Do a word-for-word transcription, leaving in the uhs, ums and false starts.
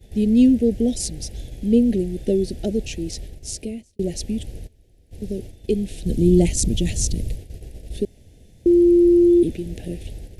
the innumerable blossoms mingling with those of other trees scarcely less beautiful, although infinitely less majestic, Arabian perfume.